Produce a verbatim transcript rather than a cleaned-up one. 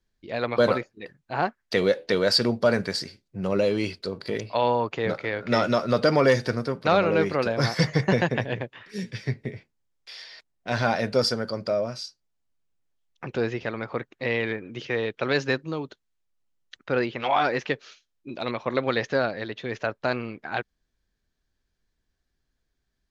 Y a lo mejor Bueno, dice, ajá, te voy a, te voy a hacer un paréntesis. No la he visto, ¿ok? oh, ok, No, ok, ok. no, no, no te molestes, no te, pero No, no no, la no he hay visto. problema. Ajá, entonces me contabas. Entonces dije, a lo mejor, eh, dije, tal vez Death Note, pero dije, no, es que a lo mejor le molesta el hecho de estar tan